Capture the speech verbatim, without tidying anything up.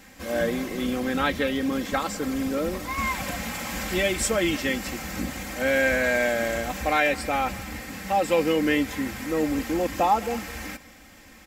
é, em, em homenagem a Iemanjá, se eu não me engano. E é isso aí, gente. É, a praia está razoavelmente não muito lotada.